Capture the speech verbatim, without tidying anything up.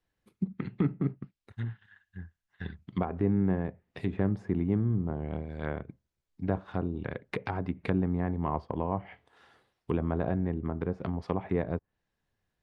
بعدين آه، هشام سليم آه، دخل، قعد يتكلم يعني مع صلاح، ولما لقى ان المدرسة، اما صلاح يأس